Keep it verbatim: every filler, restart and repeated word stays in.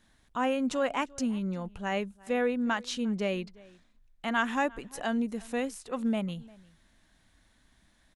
I enjoy acting in your play very much indeed, and I hope it's only the first of many.